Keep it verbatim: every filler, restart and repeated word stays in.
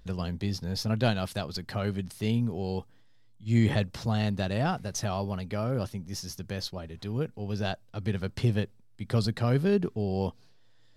standalone business. And I don't know if that was a COVID thing or you had planned that out. That's how I want to go. I think this is the best way to do it. Or was that a bit of a pivot because of COVID or...